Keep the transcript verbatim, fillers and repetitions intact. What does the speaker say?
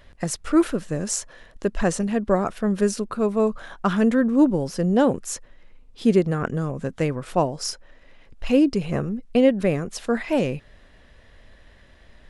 As proof of this, the peasant had brought from Vislukovo a hundred rubles in notes. He did not know that they were false, paid to him in advance for hay.